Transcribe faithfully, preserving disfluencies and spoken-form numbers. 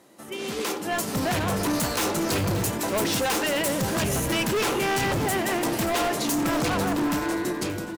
تو شب خستگی تو